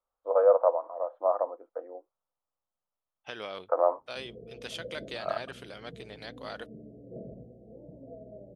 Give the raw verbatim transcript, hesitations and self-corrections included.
صغيرة طبعا، اسمها أهرامات الفيوم. حلو قوي. تمام. طيب انت شكلك يعني عارف الاماكن هناك وعارف